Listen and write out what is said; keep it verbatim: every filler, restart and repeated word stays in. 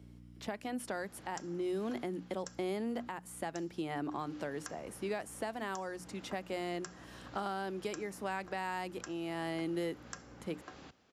Check-in starts at noon and it'll end at seven p m on Thursday. So you got seven hours to check in, um, get your swag bag, and take